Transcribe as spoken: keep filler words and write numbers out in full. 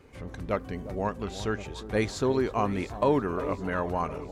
from conducting warrantless searches based solely on the odor of marijuana.